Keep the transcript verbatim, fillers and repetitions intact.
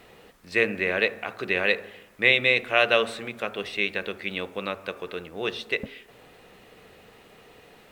善であれ悪であれ、めいめい体を住みかとしていた時に行ったことに応じて